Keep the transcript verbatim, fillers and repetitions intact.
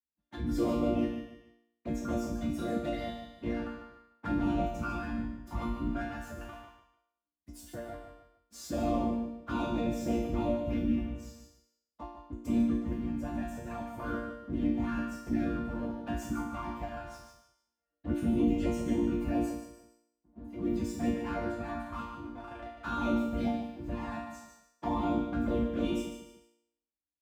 Usually, it's also conservative. Yeah, I'm out of time talking about it. It's true. So, I'm gonna state my opinions. Deep opinions on S N L for me and Pat's terrible S N L podcast, which we need to just do because it would just spend hours now talking about it. I think that on a daily basis,